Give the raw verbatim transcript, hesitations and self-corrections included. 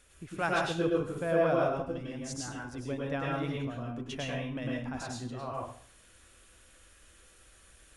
He flashed a look of farewell up at me and Snap as he went down the incline with the chain men and passengers off.